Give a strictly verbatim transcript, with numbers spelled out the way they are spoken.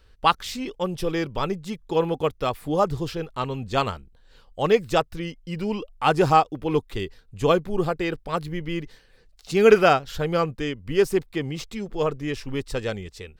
পাকশী অঞ্চলের বাণিজ্যিক কর্মকর্তা ফুয়াদ হোসেন আনন্দ জানান, অনেক যাত্রী ঈদুল আযহা উপলক্ষে জয়পুরহাটের পাঁচবিবির চেঢ়ঁড়া সীমান্তে বিএসএফকে মিষ্টি উপহার দিয়ে শুভেচ্ছা জানিয়েছেন